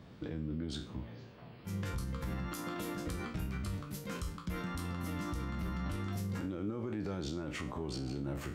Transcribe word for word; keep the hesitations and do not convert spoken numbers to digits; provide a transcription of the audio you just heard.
in the musical. No, nobody dies of natural causes in Africa.